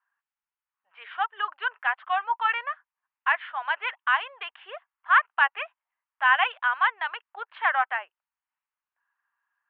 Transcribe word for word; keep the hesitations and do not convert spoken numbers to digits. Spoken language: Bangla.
যেসব লোকজন কাজকর্ম করে না আর সমাজের আইন দেখিয়ে ফাঁদ পাতে তারাই আমার নামে কুৎসা রটায়।